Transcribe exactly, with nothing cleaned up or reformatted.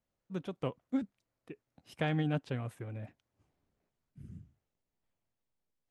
でちょっと、うって控えめになっちゃいますよね。